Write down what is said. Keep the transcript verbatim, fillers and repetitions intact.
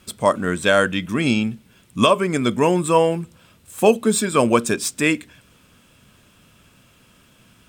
Partner Zara D. Green, Loving in the Grown Zone focuses on what's at stake